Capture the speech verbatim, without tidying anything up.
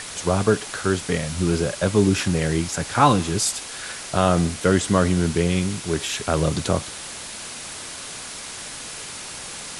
Robert Kurzban, who is an evolutionary psychologist, um, very smart human being, which I love to talk